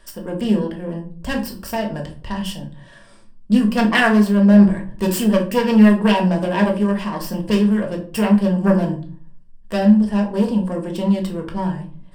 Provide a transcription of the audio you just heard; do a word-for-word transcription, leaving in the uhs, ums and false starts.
that revealed her intense excitement of passion. "You can always remember that you have driven your grandmother out of your house in favor of a drunken woman." Then, without waiting for Virginia to reply,